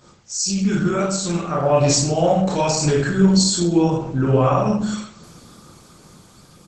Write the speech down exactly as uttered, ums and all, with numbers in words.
Sie gehört zum Arrondissement Cosne-Cours-sur-Loire